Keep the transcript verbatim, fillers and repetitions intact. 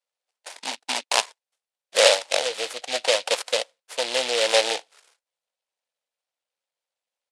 Joo, halusin sut mukaan, koska sun nimi on ollut